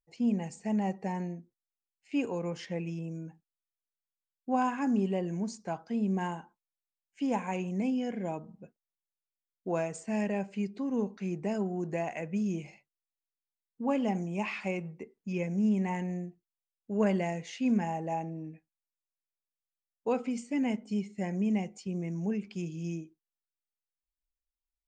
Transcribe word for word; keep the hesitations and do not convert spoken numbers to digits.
ثلاثين سنة في أورشليم، وعمل المستقيم في عيني الرب، وسار في طرق داود أبيه، ولم يحد يمينا ولا شمالا. وفي السنة الثامنة من ملكه